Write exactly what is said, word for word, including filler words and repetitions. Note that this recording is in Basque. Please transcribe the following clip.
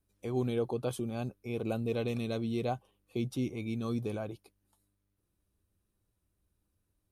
egunerokotasunean irlanderaren erabilera jaitsi egin ohi delarik.